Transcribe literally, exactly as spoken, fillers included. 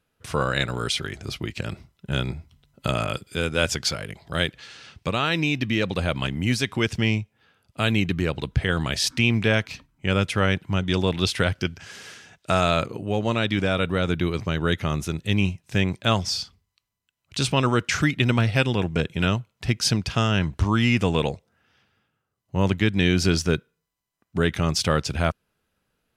for our anniversary this weekend. And uh, that's exciting, right? But I need to be able to have my music with me. I need to be able to pair my Steam Deck. Yeah, that's right. Might be a little distracted. Uh, well, when I do that, I'd rather do it with my Raycons than anything else. I just want to retreat into my head a little bit, you know? Take some time, breathe a little. Well, the good news is that Raycon starts at half